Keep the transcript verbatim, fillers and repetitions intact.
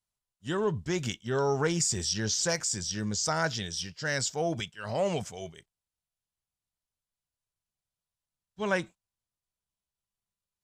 You're a bigot. You're a racist. You're sexist. You're misogynist. You're transphobic. You're homophobic. But like,